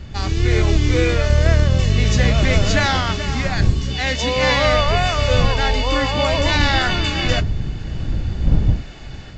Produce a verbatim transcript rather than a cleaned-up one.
I feel good. D J Big John, yes. N G A, ninety-three point nine.